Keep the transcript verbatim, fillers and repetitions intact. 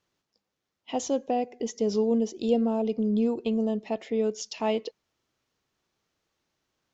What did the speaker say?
Hasselbeck ist der Sohn des ehemaligen New England Patriots Tight